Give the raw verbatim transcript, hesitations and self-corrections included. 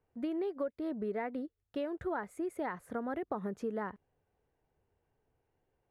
ଦିନେ ଗୋଟିଏ ବିରାଡ଼ି କେଉଁଠୁ ଆସି ସେ ଆଶ୍ରମରେ ପହଞ୍ଚିଲା।